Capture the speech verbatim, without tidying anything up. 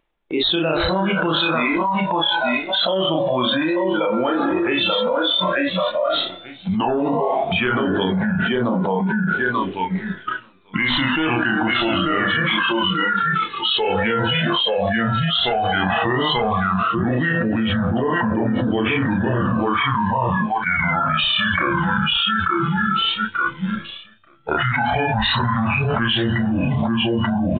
Et cela sans riposter, sans opposer la moindre résistance. Non, bien entendu, bien entendu, bien entendu. Laissez faire quelque chose d'injuste, sans rien dire, sans rien dire, sans rien faire, sans rien faire, n'aurait pour résultat que d'encourager le mal, encourager le mal, et de laisser gagner, laisser gagner, laisser gagner. À qui te frappe le seul besoin, présente-le, présente-le.